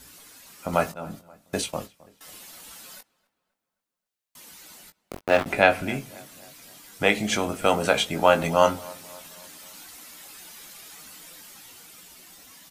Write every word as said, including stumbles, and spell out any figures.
for my thumb, this one. Then carefully, making sure the film is actually winding on,